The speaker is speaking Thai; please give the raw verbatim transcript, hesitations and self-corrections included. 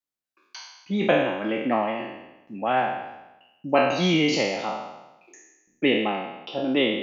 พี่ปัญหามันเล็กน้อยอะผมว่าวันที่เฉยๆอะครับเปลี่ยนใหม่แค่นั้นเอง